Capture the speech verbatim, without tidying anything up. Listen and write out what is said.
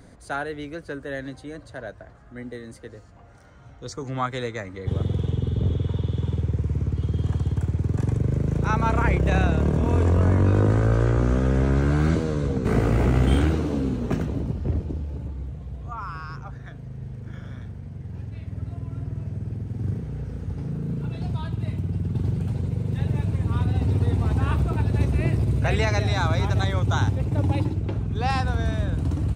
सारे व्हीकल चलते रहने चाहिए, अच्छा रहता है मेंटेनेंस के लिए। तो इसको घुमा के लेके आएंगे एक बार। I'm a rider, oh rider। कर लिया कर लिया भाई, इतना ही होता है। ले